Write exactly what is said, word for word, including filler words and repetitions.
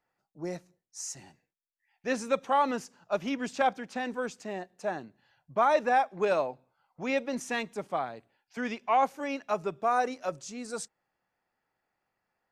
with sin. This is the promise of Hebrews chapter ten, verse ten. By that will, we have been sanctified through the offering of the body of Jesus